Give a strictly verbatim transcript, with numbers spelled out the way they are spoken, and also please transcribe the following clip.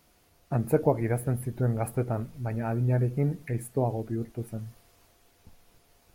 Antzekoak idazten zituen gaztetan, baina adinarekin gaiztoago bihurtu zen.